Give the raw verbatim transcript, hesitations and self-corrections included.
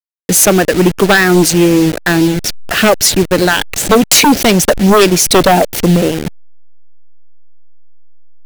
is somewhere that really grounds you and helps you relax. There were two things that really stood out for me.